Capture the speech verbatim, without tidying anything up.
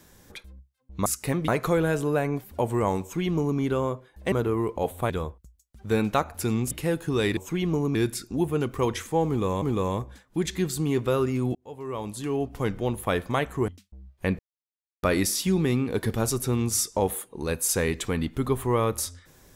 My coil has a length of around three millimeters and a diameter of five millimeters. The inductance calculated three millimeters with an approach formula, which gives me a value of around zero point one five microamps. And by assuming a capacitance of, let's say, twenty picofarads,